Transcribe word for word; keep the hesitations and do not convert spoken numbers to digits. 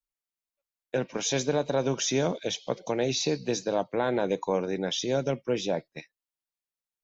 El procés de la traducció es pot conèixer des de la plana de coordinació del projecte.